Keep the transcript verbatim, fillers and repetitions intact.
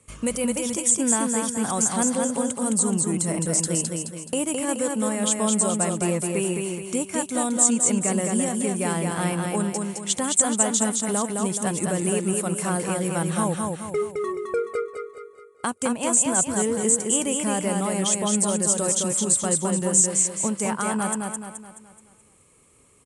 Mit den wichtigsten Nachrichten aus Handel und Konsumgüterindustrie. Edeka wird neuer Sponsor beim D F B, Decathlon zieht in Galeria-Filialen ein und Staatsanwaltschaft glaubt nicht an Überleben von Karl Erivan Haupt. Ab dem ersten April ist Edeka der neue Sponsor des Deutschen Fußballbundes und der A N A T